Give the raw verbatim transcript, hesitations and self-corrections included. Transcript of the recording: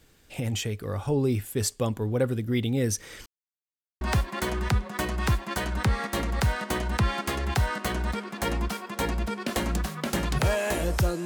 handshake or a holy fist bump or whatever the greeting is.